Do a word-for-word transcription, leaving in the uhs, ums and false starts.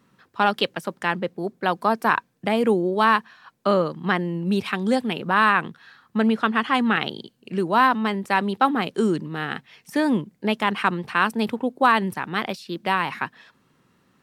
พอเราเก็บประสบการณ์ไปปุ๊บเราก็จะได้รู้ว่าเออมันมีทางเลือกไหนบ้างมันมีความท้าทายใหม่หรือว่ามันจะมีเป้าหมายอื่นมาซึ่งในการทำทัสในทุกๆวันสามารถ achieve ได้ค่ะ